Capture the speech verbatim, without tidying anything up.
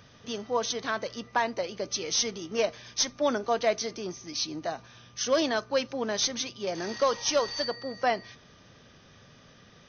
定或是它的一般的一个解释里面是不能够再制定死刑的。所以呢，贵部呢是不是也能够就这个部分